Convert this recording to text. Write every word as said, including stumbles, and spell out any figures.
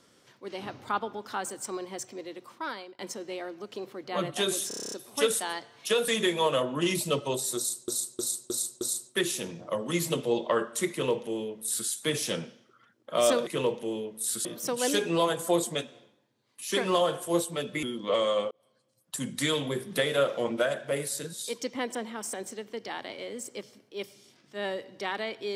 where they have probable cause that someone has committed a crime, and so they are looking for data well, just, that would support just, that. Just leading on a reasonable sus sus suspicion, a reasonable articulable suspicion, uh, so, articulable suspicion. So shouldn't me, law enforcement shouldn't sure. law enforcement be uh, to deal with data on that basis? It depends on how sensitive the data is. If if the data is